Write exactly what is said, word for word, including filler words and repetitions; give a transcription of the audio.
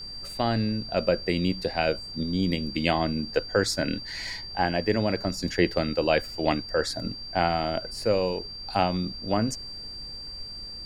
fun, uh, but they need to have meaning beyond the person. And I didn't want to concentrate on the life of one person. Uh, so um, once